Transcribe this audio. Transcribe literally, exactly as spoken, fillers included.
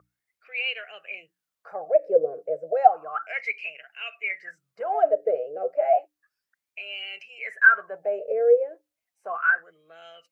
creator of a curriculum as well, y'all. Educator out there just doing the thing, okay? And he is out of the Bay Area. So I would love